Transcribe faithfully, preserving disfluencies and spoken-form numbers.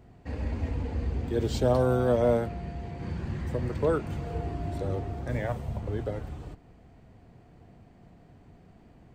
get a shower uh, from the clerk. So anyhow, I'll be back.